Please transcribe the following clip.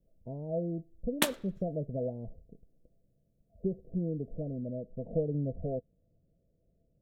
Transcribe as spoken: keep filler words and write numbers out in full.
I pretty much just spent like the last fifteen to twenty minutes recording this whole